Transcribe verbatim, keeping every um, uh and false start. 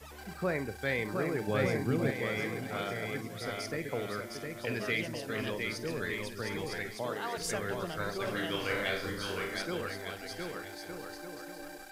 claim to fame really wasn't really a fifty percent stakeholder in the Daisy Springville Distillery, Springville State Park Distillery we're currently rebuilding as a distillery.